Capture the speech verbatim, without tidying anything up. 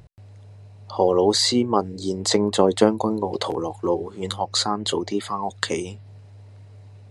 何老師問現正在將軍澳淘樂路勸學生早啲返屋企